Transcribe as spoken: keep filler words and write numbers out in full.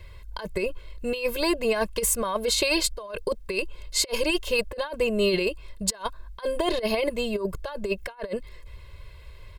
ਅਤੇ ਨੇਵਲੇ ਦੀਆਂ ਕਿਸਮਾਂ ਵਿਸ਼ੇਸ਼ ਤੌਰ ਉੱਤੇ ਸ਼ਹਿਰੀ ਖੇਤਰਾਂ ਦੇ ਨੇੜੇ ਜਾਂ ਅੰਦਰ ਰਹਿਣ ਦੀ ਯੋਗਤਾ ਦੇ ਕਾਰਨ